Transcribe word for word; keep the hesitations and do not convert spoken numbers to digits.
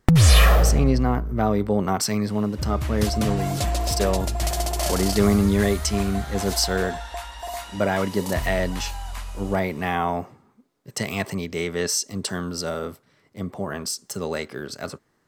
saying he's not valuable, not saying he's one of the top players in the league. Still, what he's doing in year eighteen is absurd. But I would give the edge right now to Anthony Davis in terms of importance to the Lakers as a